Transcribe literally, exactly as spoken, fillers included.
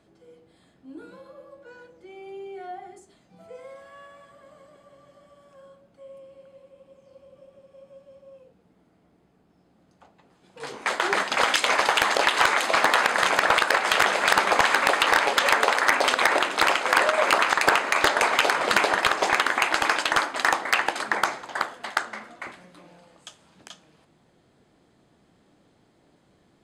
Nobody has felt thee.